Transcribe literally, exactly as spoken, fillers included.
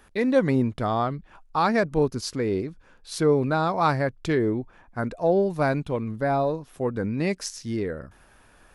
In the meantime, I had bought a slave, so now I had two, and all went on well for the next year.